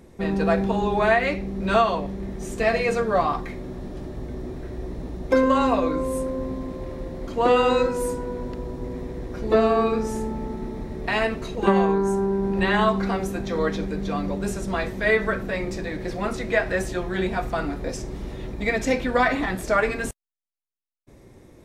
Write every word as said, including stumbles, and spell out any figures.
Did I pull away? No. Steady as a rock. Close. Close. Close. And close. Now comes the George of the Jungle. This is my favorite thing to do, because once you get this, you'll really have fun with this. You're going to take your right hand, starting in the